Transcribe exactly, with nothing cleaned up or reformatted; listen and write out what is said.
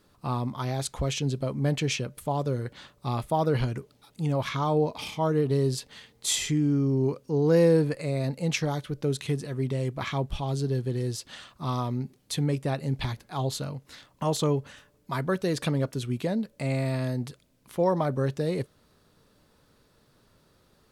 Um, I ask questions about mentorship, father, uh, fatherhood, you know, how hard it is to live and interact with those kids every day, but how positive it is um, to make that impact also. Also, my birthday is coming up this weekend, and for my birthday, if